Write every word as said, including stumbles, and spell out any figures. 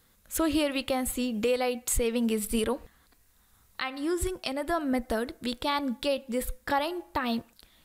So here we can see daylight saving is zero. And using another method, we can get this current time